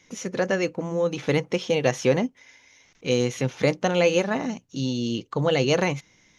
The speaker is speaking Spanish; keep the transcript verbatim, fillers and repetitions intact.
Se trata de cómo diferentes generaciones eh, se enfrentan a la guerra y cómo la guerra en